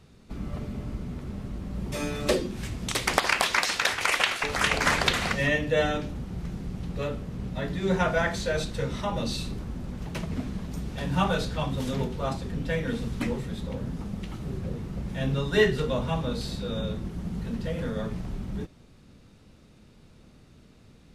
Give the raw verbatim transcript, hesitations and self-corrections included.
And uh, but I do have access to hummus. And hummus comes in little plastic containers at the grocery store. And the lids of a hummus uh, container are